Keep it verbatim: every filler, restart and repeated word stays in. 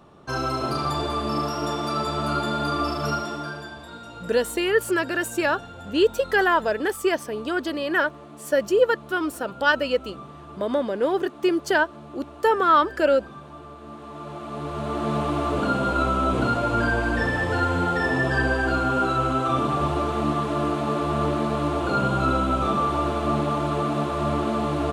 Brussels नगरस्य वीथिकला वर्णस्य संयोजनेन सजीवत्वं सम्पादयति, मम मनोवृत्तिं च उत्तमां करोति।